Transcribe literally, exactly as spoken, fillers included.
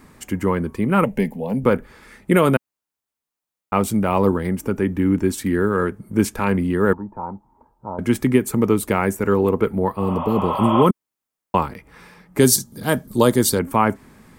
to join the team. Not a big one, but, you know, in that one thousand dollars range that they do this year or this time of year every time, uh, just to get some of those guys that are a little bit more on the bubble. And you wonder why. Because, like I said, five